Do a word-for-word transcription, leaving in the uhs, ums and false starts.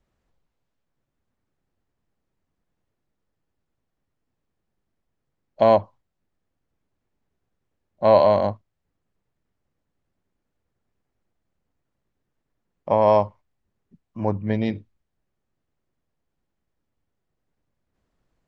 اه اه اه اه اه آه. مدمنين.